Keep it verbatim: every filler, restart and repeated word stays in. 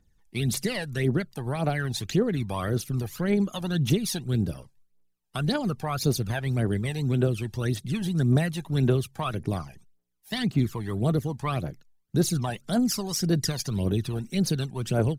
Instead, they ripped the wrought iron security bars from the frame of an adjacent window. I'm now in the process of having my remaining windows replaced using the Magic Windows product line. Thank you for your wonderful product. This is my unsolicited testimony to an incident which I hope